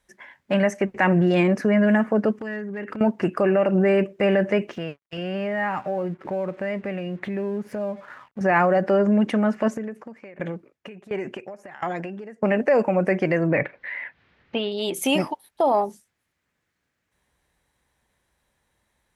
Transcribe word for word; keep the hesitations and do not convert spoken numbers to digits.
en las que también subiendo una foto puedes ver como qué color de pelo te queda o el corte de pelo incluso. O sea, ahora todo es mucho más fácil escoger qué quieres, qué, o sea, ahora qué quieres ponerte o cómo te quieres ver. Sí, sí, justo.